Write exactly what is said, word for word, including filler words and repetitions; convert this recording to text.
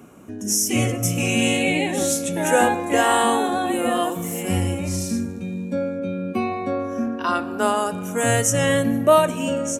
To see the tears drop down your face. I'm not present, but he's